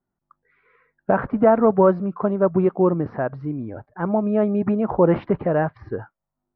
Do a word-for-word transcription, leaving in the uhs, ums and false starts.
وقتی در رو باز میکنی و بوی قرمه سبزی میاد، اما میای میبینی خورشت کرفسه.